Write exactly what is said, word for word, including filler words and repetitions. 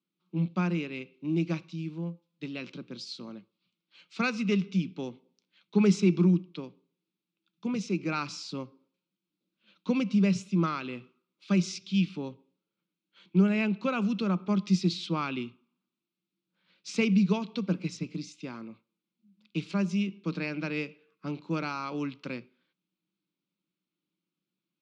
un parere negativo delle altre persone. Frasi del tipo: come sei brutto, come sei grasso, come ti vesti male, fai schifo, non hai ancora avuto rapporti sessuali, sei bigotto perché sei cristiano. E frasi potrei andare ancora oltre.